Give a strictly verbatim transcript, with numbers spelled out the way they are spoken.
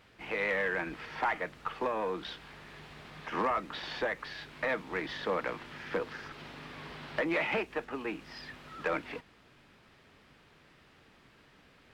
Hair and faggot clothes, drugs, sex, every sort of filth. And you hate the police, don't you?